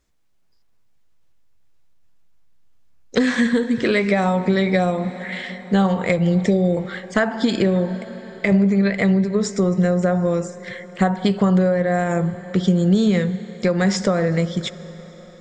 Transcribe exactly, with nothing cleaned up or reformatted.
Que legal, que legal. Não, é muito. Sabe que eu. É muito, engra- é muito gostoso, né? Os avós. Sabe que quando eu era pequenininha, tem uma história, né? Que, tipo,